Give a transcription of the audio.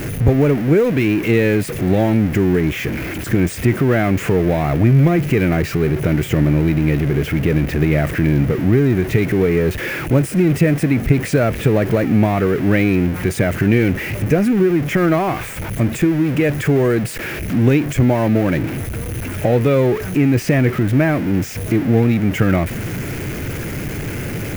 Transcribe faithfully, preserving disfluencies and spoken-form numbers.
But what it will be is long duration. It's going to stick around for a while. We might get an isolated thunderstorm on the leading edge of it as we get into the afternoon. But really the takeaway is once the intensity picks up to like light moderate rain this afternoon, it doesn't really turn off until we get towards late tomorrow morning. Although in the Santa Cruz Mountains, it won't even turn off